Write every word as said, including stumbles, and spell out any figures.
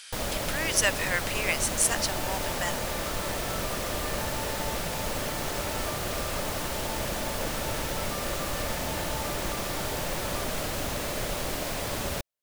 He broods over her appearance in such a morbid manner.